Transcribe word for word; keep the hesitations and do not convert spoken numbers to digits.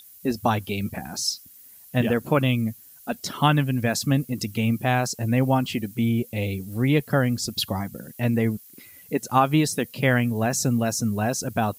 is buy Game Pass. And yeah. they're putting a ton of investment into Game Pass, and they want you to be a reoccurring subscriber. And they, it's obvious they're caring less and less and less about